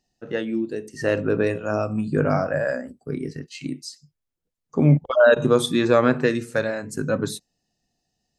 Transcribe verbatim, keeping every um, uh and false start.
ti aiuta e ti serve per migliorare in quegli esercizi. Comunque ti posso dire solamente le differenze tra persone.